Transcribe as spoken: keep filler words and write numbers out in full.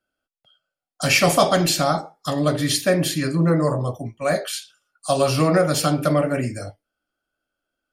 Això fa pensar en l'existència d'un enorme complex a la zona de Santa Margarida.